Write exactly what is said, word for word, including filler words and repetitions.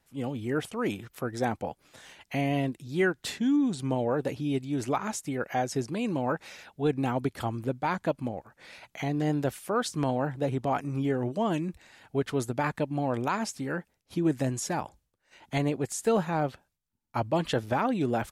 you know, year three, for example. And year two's mower that he had used last year as his main mower would now become the backup mower. And then the first mower that he bought in year one, which was the backup mower last year, he would then sell. And it would still have a bunch of value left